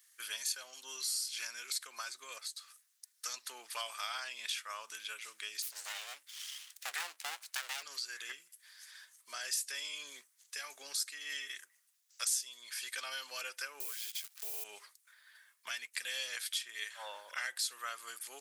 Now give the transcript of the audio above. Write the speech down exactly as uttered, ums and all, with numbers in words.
sobrevivência é um dos gêneros que eu mais gosto. Tanto Valheim, Shrouded, já joguei isso também. Joguei um pouco também, não zerei. Mas tem, tem alguns que, assim, fica na memória até hoje. Tipo, Minecraft, oh. Ark Survival Evolved.